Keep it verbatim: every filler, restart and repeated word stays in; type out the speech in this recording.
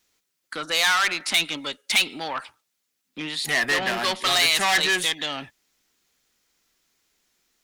Because they already tanking, but tank more. You just yeah, they're don't done. go for uh, last the Chargers, place. They're done.